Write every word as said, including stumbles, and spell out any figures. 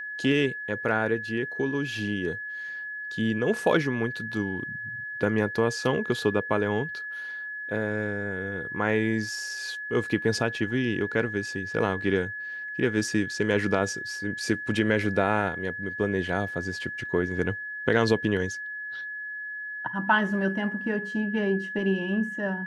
que é para a área de ecologia, que não foge muito do, da minha atuação, que eu sou da Paleonto, é, mas eu fiquei pensativo e eu quero ver se, sei lá, eu queria, queria ver se você me ajudasse, se você podia me ajudar, me, me planejar, fazer esse tipo de coisa, entendeu? Pegar umas opiniões. Rapaz, no meu tempo que eu tive aí de experiência,